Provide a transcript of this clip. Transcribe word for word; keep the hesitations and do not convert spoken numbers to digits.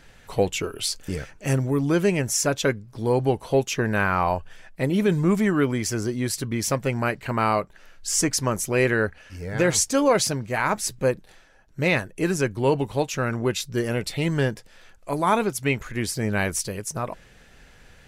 cultures. Yeah. And we're living in such a global culture now. And even movie releases, it used to be something might come out six months later. Yeah. There still are some gaps, but man, it is a global culture in which the entertainment, a lot of it's being produced in the United States, not all.